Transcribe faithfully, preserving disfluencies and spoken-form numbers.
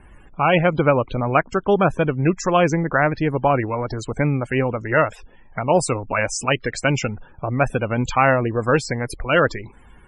I have developed an electrical method of neutralizing the gravity of a body while it is within the field of the Earth, and also, by a slight extension, a method of entirely reversing its polarity.